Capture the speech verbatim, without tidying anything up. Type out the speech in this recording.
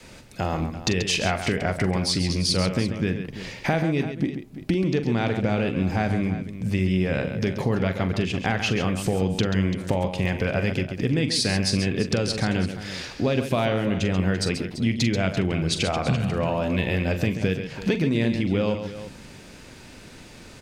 um, ditch after after one season. So I think that having it, be, being diplomatic about it, and having the uh, the quarterback competition actually unfold during fall camp, I think it, it makes sense, and it, it does kind of light a fire under Jalen Hurts. Like, you do have to win this job after all, and and I think that I think in the end he will.